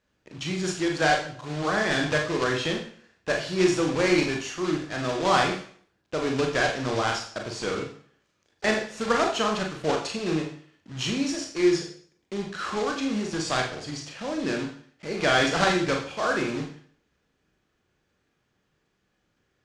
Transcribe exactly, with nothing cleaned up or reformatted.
And Jesus gives that grand declaration that he is the way, the truth, and the life that we looked at in the last episode. And throughout John chapter fourteen, Jesus is encouraging his disciples. He's telling them, hey guys, I am departing,